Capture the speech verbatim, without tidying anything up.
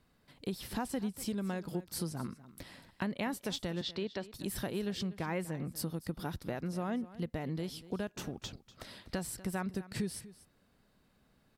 Ich fasse die Ziele mal grob zusammen. An erster Stelle steht, dass die israelischen Geiseln zurückgebracht werden sollen, lebendig oder tot. Das gesamte Küsten